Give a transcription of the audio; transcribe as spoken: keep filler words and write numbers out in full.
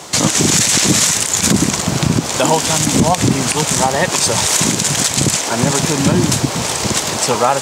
The whole time he was walking, he was looking right at me, so I never could move until right at